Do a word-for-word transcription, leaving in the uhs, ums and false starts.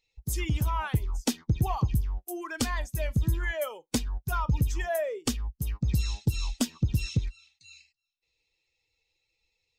T Hines, what? All the man stand for real. Double J.